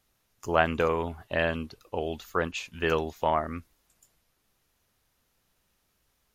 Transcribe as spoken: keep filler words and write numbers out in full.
Glandeau and Old French Ville Farm.